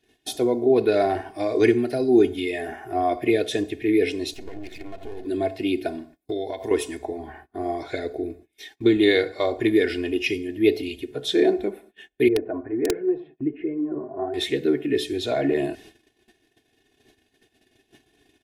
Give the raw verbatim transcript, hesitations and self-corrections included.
две тысячи двенадцатого года в ревматологии при оценке приверженности больных ревматоидным артритом по опроснику ХЭАКу были привержены лечению две трети пациентов. При этом приверженность лечению исследователи связали